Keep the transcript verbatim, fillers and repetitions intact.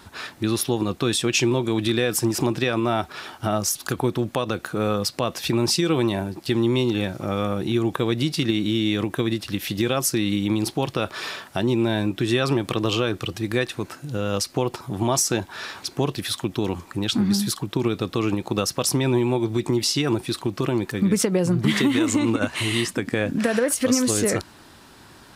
безусловно. То есть очень много уделяется, несмотря на какой-то упадок, спад финансирования, тем не менее и руководители, и руководители федерации, и Минспорта, они на энтузиазме продолжают продвигать вот спорт в массы, спорт и физкультуру. Конечно, угу. без физкультуры это тоже никуда. Спортсменами могут быть не все, но физкультурами, как быть обязан. Быть обязан, да. Есть такая. Да, давайте вернемся.